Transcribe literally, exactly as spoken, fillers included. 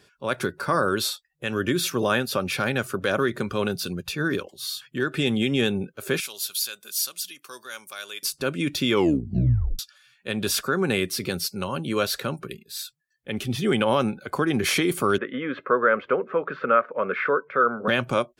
electric cars and reduce reliance on China for battery components and materials. European Union officials have said the subsidy program violates W T O and discriminates against non-U S companies. And continuing on, according to Schaefer, the E U's programs don't focus enough on the short-term ramp-up